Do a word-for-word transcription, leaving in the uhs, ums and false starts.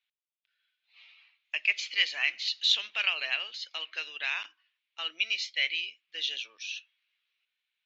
Aquests tres anys són paral·lels al que durà el ministeri de Jesús.